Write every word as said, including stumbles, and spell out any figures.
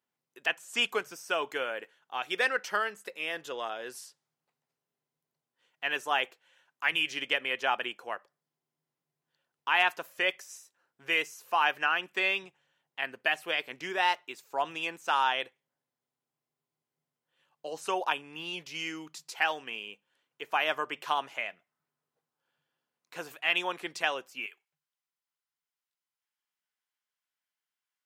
that sequence is so good. Uh, he then returns to Angela's and is like, I need you to get me a job at E-Corp. I have to fix this five nine thing, and the best way I can do that is from the inside. Also, I need you to tell me if I ever become him. Because if anyone can tell, it's you.